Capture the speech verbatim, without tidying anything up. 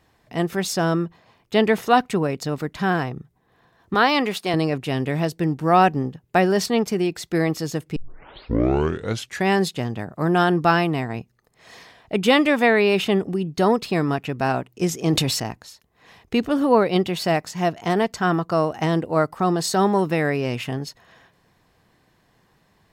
and for some, gender fluctuates over time. My understanding of gender has been broadened by listening to the experiences of people as transgender or non-binary. A gender variation we don't hear much about is intersex. People who are intersex have anatomical and or chromosomal variations